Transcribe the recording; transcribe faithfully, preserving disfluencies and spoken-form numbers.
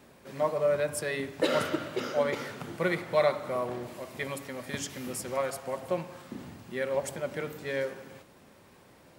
Mnogo od ove dece i ovih prvih koraka u aktivnostima fizičkim da se bave sportom, jer opština Pirot je